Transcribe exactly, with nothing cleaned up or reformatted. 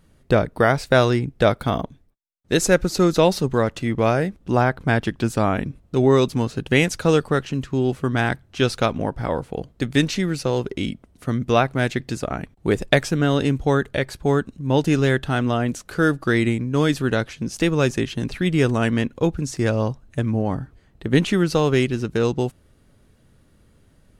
dot grass valley dot com. This episode is also brought to you by Blackmagic Design. The world's most advanced color correction tool for Mac just got more powerful. DaVinci Resolve eight from Blackmagic Design. With X M L import, export, multi-layer timelines, curve grading, noise reduction, stabilization, three D alignment, OpenCL, and more. DaVinci Resolve eight is available